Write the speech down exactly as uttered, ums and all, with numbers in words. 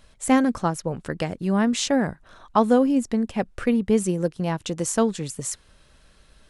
Santa Claus won't forget you, I'm sure, although he's been kept pretty busy looking after the soldiers this week.